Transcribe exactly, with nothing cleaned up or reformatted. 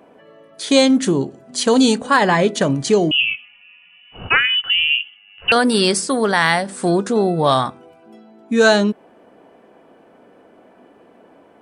天主，求你快来拯救我！求你速来扶助我！愿